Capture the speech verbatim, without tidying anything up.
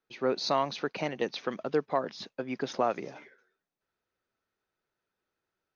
wrote songs for candidates from other parts of Yugoslavia.